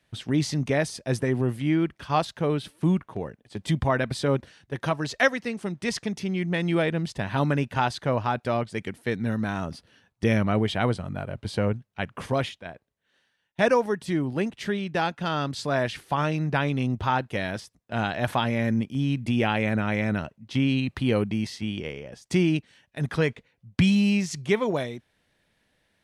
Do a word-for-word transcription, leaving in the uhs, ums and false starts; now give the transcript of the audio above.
recent guests as they reviewed Costco's food court. It's a two-part episode that covers everything from discontinued menu items to how many Costco hot dogs they could fit in their mouths. Damn, I wish I was on that episode. I'd crush that. Head over to linktree.com slash fine dining podcast, uh, F I N E D I N I N G P O D C A S T, and click Bees Giveaway